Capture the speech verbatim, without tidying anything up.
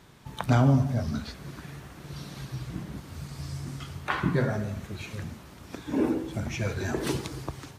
Now fiammas. You're running for sure. So I'm sure they are.